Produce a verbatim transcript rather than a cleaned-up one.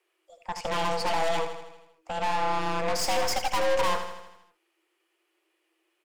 y casi no lo uso a la día. Pero no sé, no sé qué tanta